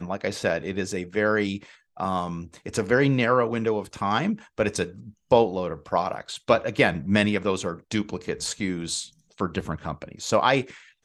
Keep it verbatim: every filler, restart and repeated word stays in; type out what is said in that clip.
like I said, it is a very, um, it's a very narrow window of time, but it's a boatload of products. But again, many of those are duplicate S K Us for different companies. So I,